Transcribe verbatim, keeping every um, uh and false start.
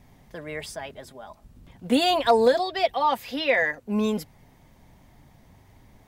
the rear sight as well. Being a little bit off here means